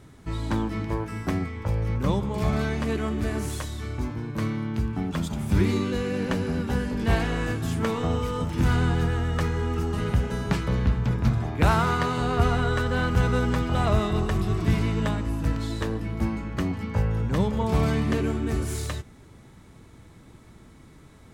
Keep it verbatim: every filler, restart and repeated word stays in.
No more hit or miss, just a free living natural kind. God, I never knew love to be like this. No more hit or miss.